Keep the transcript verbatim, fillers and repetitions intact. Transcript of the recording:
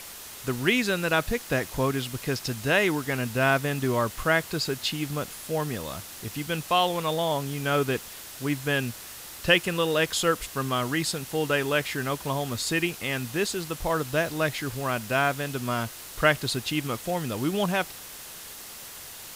The reason that I picked that quote is because today we're going to dive into our practice achievement formula. If you've been following along, you know that we've been taking little excerpts from my recent full-day lecture in Oklahoma City, and this is the part of that lecture where I dive into my practice achievement formula. We won't have